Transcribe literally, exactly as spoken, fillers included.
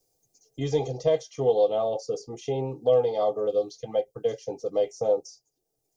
Using contextual analysis, machine learning algorithms can make predictions that make sense.